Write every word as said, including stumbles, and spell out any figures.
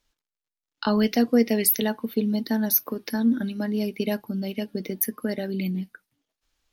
Hauetako eta bestelako filmetan askotan animaliak dira kondairak betetzeko erabilienak.